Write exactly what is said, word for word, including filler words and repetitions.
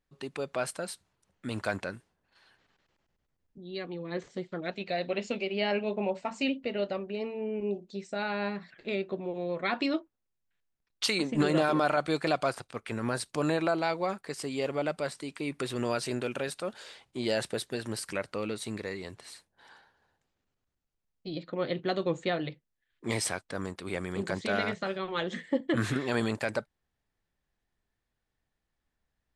tipo de pastas me encantan. Y a mí igual soy fanática, y por eso quería algo como fácil, pero también quizás eh, como rápido, Sí, fácil no y hay nada rápido. más rápido que la pasta, porque nomás ponerla al agua, que se hierva la pastica y pues uno va haciendo el resto y ya después pues mezclar todos los ingredientes. Y es como el plato confiable. Exactamente, uy, a mí me Imposible que encanta, salga mal. ujú, a mí me encanta